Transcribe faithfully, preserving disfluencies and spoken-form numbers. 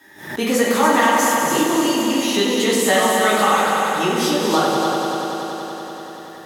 Because at CarMax, we believe you shouldn't just settle for a car. You should love it.